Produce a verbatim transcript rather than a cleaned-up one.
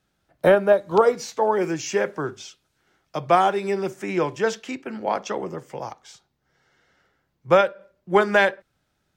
And that great story of the shepherds abiding in the field, just keeping watch over their flocks. But when that